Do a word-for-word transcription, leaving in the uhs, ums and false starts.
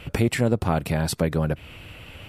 patron of the podcast by going to